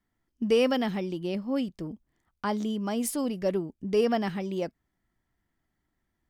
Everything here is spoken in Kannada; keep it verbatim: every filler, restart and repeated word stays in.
ದೇವನಹಳ್ಳಿಗೆ ಹೋಯಿತು. ಅಲ್ಲಿ ಮೈಸೂರಿಗರು ದೇವನಹಳ್ಳಿಯ